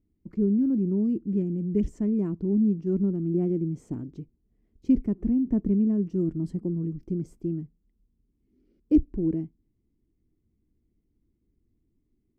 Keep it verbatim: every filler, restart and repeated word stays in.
che ognuno di noi viene bersagliato ogni giorno da migliaia di messaggi, circa trentatremila al giorno secondo le ultime stime. Eppure,